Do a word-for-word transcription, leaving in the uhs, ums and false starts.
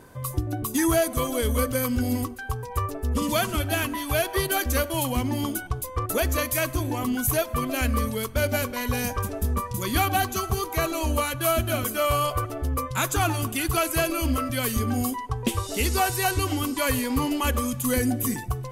iwe go we webe mu ngwe no dani we bido chebo wa mu we cheketu wa mu sepu nani we bebebele we yoba chukwu kelu wa do do do acholu ki gozelu mu ndi oyimu ki gozelu mu ndi oyimu mmadu twenty